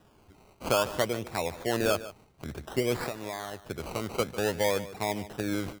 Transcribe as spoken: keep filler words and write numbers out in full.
across Southern California, from Tequila Sunrise to the Sunset Boulevard Palm Cruise,